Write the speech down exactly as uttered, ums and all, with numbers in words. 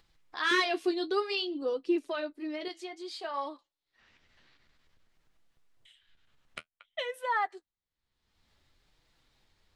Ah, eu fui no domingo, que foi o primeiro dia de show. Exato.